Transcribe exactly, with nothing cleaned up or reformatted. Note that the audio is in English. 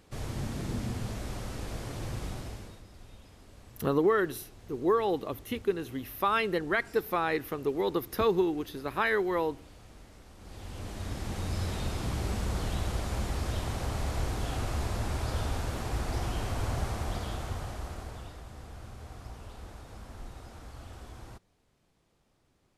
In other words, the world of Tikkun is refined and rectified from the world of Tohu, which is the higher world.